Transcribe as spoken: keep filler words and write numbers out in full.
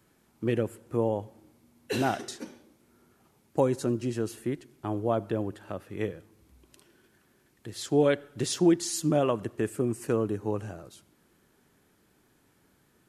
made of pearl nut. Pour it on Jesus' feet and wipe them with her hair. The sweet, the sweet smell of the perfume filled the whole house.